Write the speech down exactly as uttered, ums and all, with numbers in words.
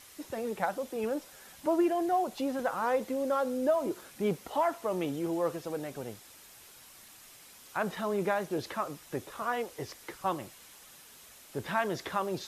these things and cast out demons, but we don't know. Jesus, I do not know you. Depart from me, you who workers of iniquity. I'm telling you guys, there's the time is coming. The time is coming